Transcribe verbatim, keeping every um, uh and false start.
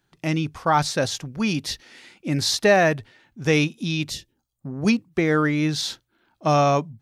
any processed wheat. Instead, they eat wheat berries, uh,